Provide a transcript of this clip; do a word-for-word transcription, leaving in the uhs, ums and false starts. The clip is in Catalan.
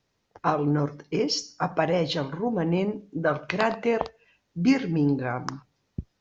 Al nord-est apareix el romanent del cràter Birmingham.